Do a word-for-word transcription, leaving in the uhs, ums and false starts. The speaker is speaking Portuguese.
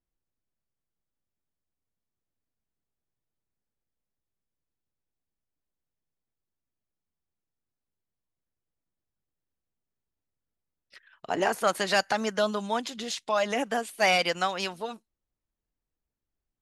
Olha só, você já tá me dando um monte de spoiler da série. Não, eu vou.